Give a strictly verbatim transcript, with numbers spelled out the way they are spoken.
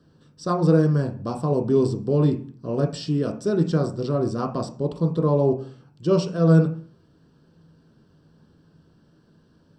Samozrejme, Buffalo Bills boli lepší a celý čas držali zápas pod kontrolou. Josh Allen